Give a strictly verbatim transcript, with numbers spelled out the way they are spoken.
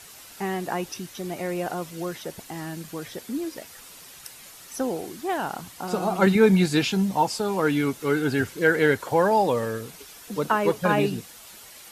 and I teach in the area of worship and worship music. So yeah. Um, so are you a musician also? Are you, or is your area choral, or what, I, what kind I, of music?